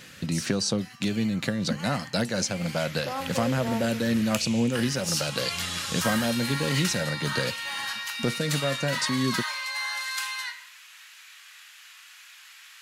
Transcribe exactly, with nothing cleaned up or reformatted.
Do you feel so giving and caring? He's like, no, that guy's having a bad day. If I'm having a bad day and he knocks on my window, he's having a bad day. If I'm having a good day, he's having a good day. But think about that to you.